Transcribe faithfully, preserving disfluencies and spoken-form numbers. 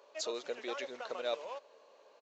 So there's going to be a Dragoon coming up.